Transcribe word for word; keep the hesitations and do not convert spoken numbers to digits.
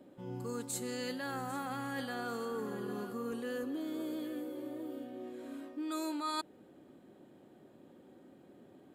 कुछ लालो गुल में नुमा